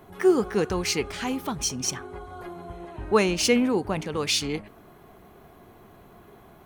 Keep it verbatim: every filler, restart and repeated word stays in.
个个都是开放形象。为深入贯彻落实